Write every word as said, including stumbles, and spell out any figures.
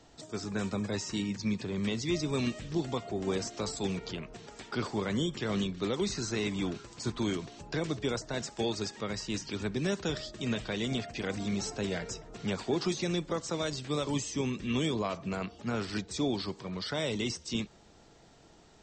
З прэзідэнтам Расіі Дмітрием Медведевым двухбаковыя стасункі. Крыху раней кіраўнік Беларусі заявіў, цытую, «Трэба перастаць ползаць па расійскіх кабінетах і на каленях перад імі стаяць. Не хочуць яны працаваць з Беларусю, ну і ладна, нас жыццё ўжо прымушае лезці